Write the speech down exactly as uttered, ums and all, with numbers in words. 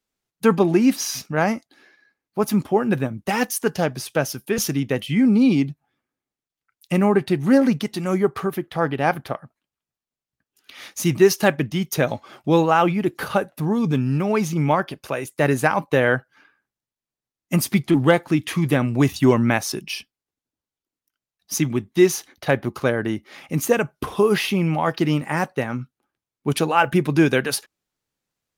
their beliefs, right? What's important to them. That's the type of specificity that you need in order to really get to know your perfect target avatar. See, this type of detail will allow you to cut through the noisy marketplace that is out there and speak directly to them with your message. See, with this type of clarity, instead of pushing marketing at them, which a lot of people do, they're just